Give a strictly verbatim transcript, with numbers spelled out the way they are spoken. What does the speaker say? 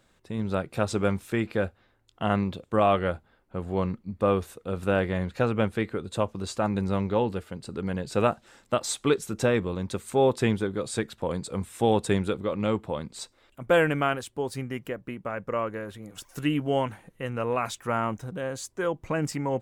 Teams like Casa Benfica and Braga have won both of their games. Casa Benfica at the top of the standings on goal difference at the minute. So that, that splits the table into four teams that have got six points and four teams that have got no points. And bearing in mind that Sporting did get beat by Braga, it was three one in the last round. There's still plenty more